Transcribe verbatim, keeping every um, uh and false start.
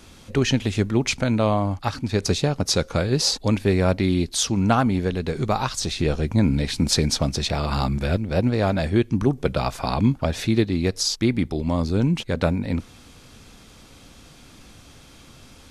durchschnittliche Blutspender achtundvierzig Jahre circa ist und wir ja die Tsunami-Welle der über achtzig-Jährigen in den nächsten zehn, zwanzig Jahre haben werden, werden wir ja einen erhöhten Blutbedarf haben, weil viele, die jetzt Babyboomer sind, ja dann in